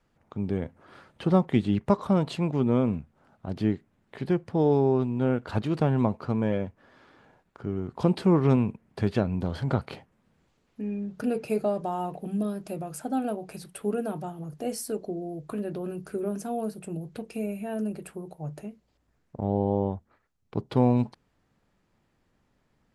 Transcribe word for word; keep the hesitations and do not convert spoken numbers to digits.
근데 초등학교 이제 입학하는 친구는 아직 휴대폰을 가지고 다닐 만큼의 그 컨트롤은 되지 않는다고 생각해. 음, 근데 걔가 막 엄마한테 막 사달라고 계속 조르나 봐. 막 떼쓰고. 그런데 너는 그런 상황에서 좀 어떻게 해야 하는 게 좋을 것 같아? 어, 보통